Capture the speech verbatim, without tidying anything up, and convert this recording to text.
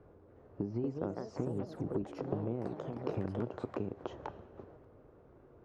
These are things which man cannot forget.